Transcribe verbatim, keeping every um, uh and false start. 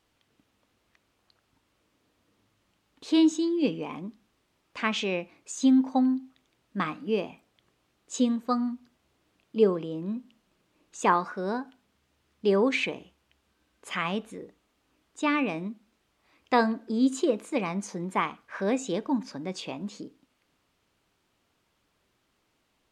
天心月圆，它是星空、满月、清风、柳林、小河、流水、才子、佳人等一切自然存在和谐共存的全体。